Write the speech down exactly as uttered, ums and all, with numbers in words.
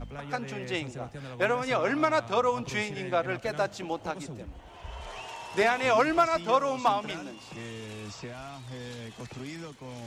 악한 존재인가? 여러분이 얼마나 더러운 죄인인가를 깨닫지 못하기 때문에 내 안에 얼마나 더러운 마음이 있는지